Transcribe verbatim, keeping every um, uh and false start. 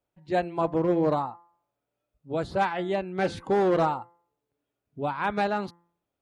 حجا مبرورا وسعيا مشكورا وعملا